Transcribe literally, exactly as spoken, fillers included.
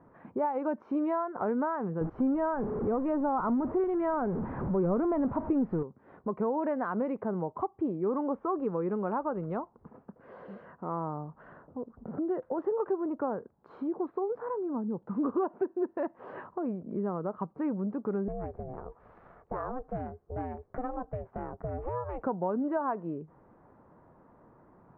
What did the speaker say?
야 이거 지면 얼마 하면서 지면 여기에서 안무 틀리면 뭐 여름에는 팥빙수 뭐 겨울에는 아메리카노 뭐 커피 요런 거 쏘기 뭐 이런 걸 하거든요. 아 어, 근데 어 생각해보니까 지고 쏜 사람이 많이 없던 것 같은데 어 이, 이상하다. 갑자기 문득 그런 생각이 드네요. 자 아무튼 네 그런 것도 있어요. 그 헤어 메이크업 먼저 하기.